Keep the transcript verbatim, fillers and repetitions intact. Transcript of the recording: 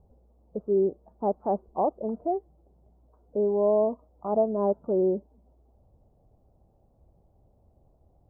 if we if I press Alt Enter, it will automatically